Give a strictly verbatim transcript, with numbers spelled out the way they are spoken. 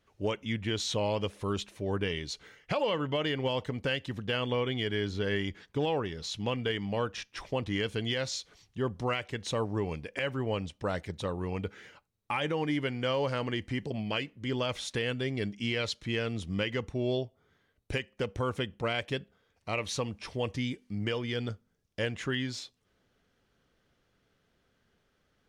what you just saw the first four days. Hello, everybody, and welcome. Thank you for downloading. It is a glorious Monday, March twentieth, and yes, your brackets are ruined. Everyone's brackets are ruined. I don't even know how many people might be left standing in E S P N's mega pool. Pick the perfect bracket out of some twenty million entries.